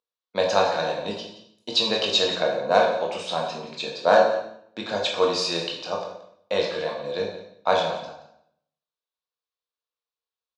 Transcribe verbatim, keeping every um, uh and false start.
Metal kalemlik, içinde keçeli kalemler, otuz santimlik cetvel, birkaç polisiye kitap, el kremleri, ajanda.